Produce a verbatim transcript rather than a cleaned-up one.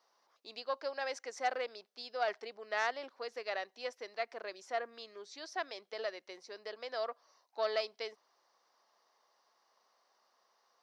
Indicó que una vez que sea remitido al tribunal, el juez de garantías tendrá que revisar minuciosamente la detención del menor con la intención